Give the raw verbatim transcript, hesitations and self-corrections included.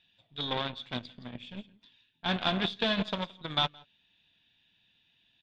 the Lorentz transformation and understand some of the math